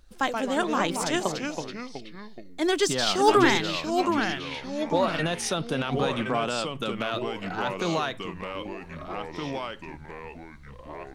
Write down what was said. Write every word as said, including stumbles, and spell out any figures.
fight, fight for their lives too. too. And they're just yeah, children. children. Children. Well, and that's something I'm well, glad you brought up. About, I feel like, I feel like